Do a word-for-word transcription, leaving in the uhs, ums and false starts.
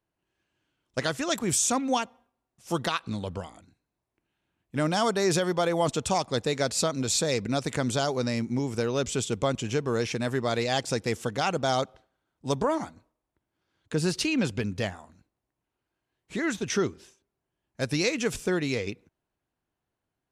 Like, I feel like we've somewhat forgotten LeBron. You know, nowadays everybody wants to talk like they got something to say, but nothing comes out when they move their lips, just a bunch of gibberish, and everybody acts like they forgot about LeBron because his team has been down. Here's the truth. At the age of thirty-eight,